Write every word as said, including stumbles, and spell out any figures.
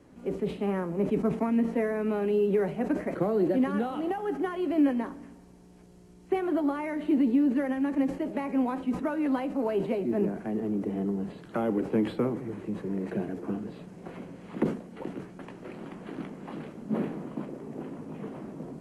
It's a sham, and if you perform the ceremony, you're a hypocrite. Carly, that's not, enough. You know it's not even enough. Sam is a liar, she's a user, and I'm not going to sit back and watch you throw your life away, Jason. Yeah, I, I need to handle this. I would think so. Everything's going to be okay, I promise.